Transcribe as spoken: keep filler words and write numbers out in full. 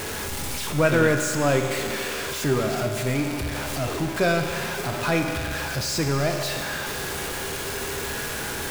Whether it's like through a, a vape, a hookah, a pipe, a cigarette,